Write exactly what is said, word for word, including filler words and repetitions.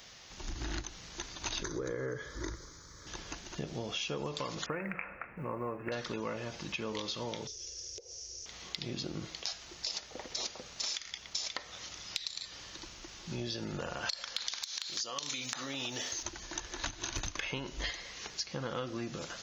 to where it will show up on the frame, and I'll know exactly where I have to drill those holes using using uh, zombie green paint. It's kind of ugly, but